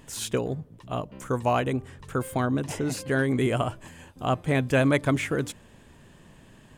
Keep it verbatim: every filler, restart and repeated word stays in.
still uh, providing performances during the uh, uh, pandemic. I'm sure it's